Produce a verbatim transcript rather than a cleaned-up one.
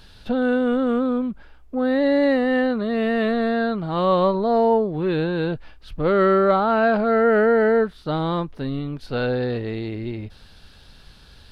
tomb, when in a low whisper I heard something say,